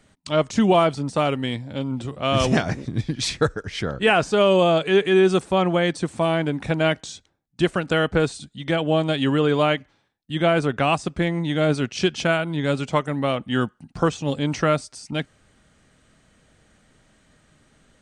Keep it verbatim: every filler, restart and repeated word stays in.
I have two wives inside of me, and uh, yeah, sure, sure. Yeah, so uh, it, it is a fun way to find and connect different therapists. You get one that you really like. You guys are gossiping. You guys are chit-chatting. You guys are talking about your personal interests. Next.